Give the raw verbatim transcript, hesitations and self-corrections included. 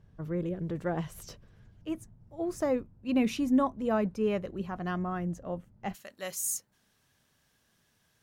are really underdressed. It's also, you know, she's not the idea that we have in our minds of effortless